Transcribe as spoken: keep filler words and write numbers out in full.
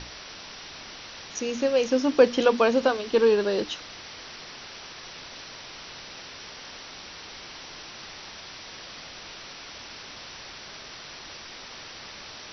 Sí, se me hizo súper chilo, por eso también quiero ir, de hecho.